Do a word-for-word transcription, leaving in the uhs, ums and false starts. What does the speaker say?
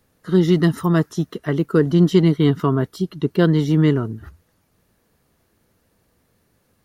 Agrégé d'informatique à l'école d'ingénierie informatique de Carnegie Mellon.